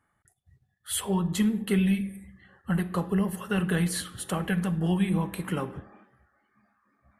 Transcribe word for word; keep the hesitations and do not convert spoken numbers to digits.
So Jim Kelly and a couple of other guys started the Bowie Hockey Club.